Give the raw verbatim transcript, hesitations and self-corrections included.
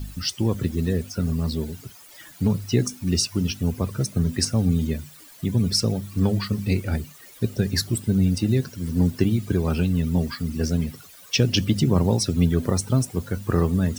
что определяет цену на золото. Но текст для сегодняшнего подкаста написал не я. Его написала Notion эй ай. Это искусственный интеллект внутри приложения Notion для заметок. чат джи пи ти ворвался в медиапространство как прорывная